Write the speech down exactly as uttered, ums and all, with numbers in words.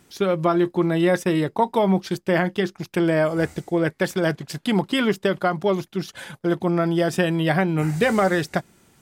valiokunnan jäsen ja kokoomuksesta, ja hän keskustelee, ja olette kuulleet tässä lähetyksessä Kimmo Kiljusta, joka on puolustusvaliokunnan jäsen, ja hän on demareista.